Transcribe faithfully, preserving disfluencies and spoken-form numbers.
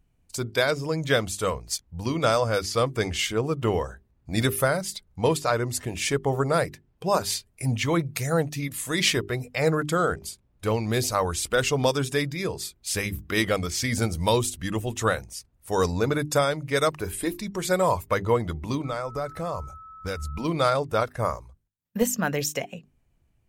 To dazzling gemstones, Blue Nile has something she'll adore. Need it fast? Most items can ship overnight. Plus, enjoy guaranteed free shipping and returns. Don't miss our special Mother's Day deals. Save big on the season's most beautiful trends. For a limited time, get up to fifty percent off by going to Blue Nile dot com. That's Blue Nile dot com. This Mother's Day,